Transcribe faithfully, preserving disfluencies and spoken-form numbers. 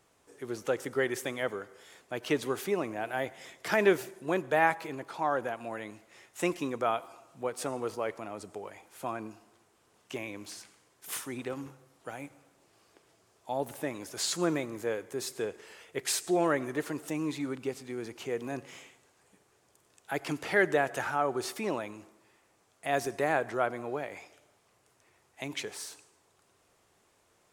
It was like the greatest thing ever. My kids were feeling that. I kind of went back in the car that morning thinking about what summer was like when I was a boy. Fun, games, freedom, right? All the things, the swimming, the this, the exploring, the different things you would get to do as a kid. And then I compared that to how I was feeling as a dad driving away. Anxious.